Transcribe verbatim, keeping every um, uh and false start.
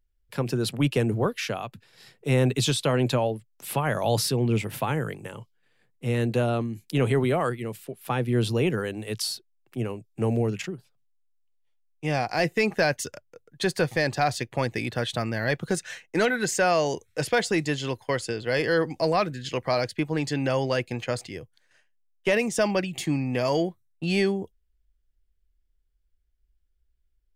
come to this weekend workshop, and it's just starting to all fire. All cylinders are firing now. And, um, you know, here we are, you know, four, five years later, and it's, you know, no more the truth. Yeah, I think that's just a fantastic point that you touched on there, right? Because in order to sell, especially digital courses, right, or a lot of digital products, people need to know, like, and trust you. Getting somebody to know you